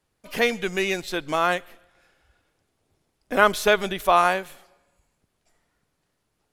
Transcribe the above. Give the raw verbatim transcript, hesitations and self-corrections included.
came to me and said, Mike, and I'm seventy-five,